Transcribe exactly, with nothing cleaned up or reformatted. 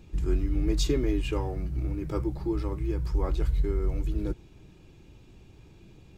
C'est devenu mon métier, mais genre on n'est pas beaucoup aujourd'hui à pouvoir dire qu'on vit de notre